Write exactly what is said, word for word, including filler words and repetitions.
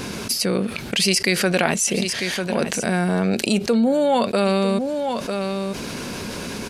Російської Федерації. Російської Федерації. От, е, і тому, е, тому е,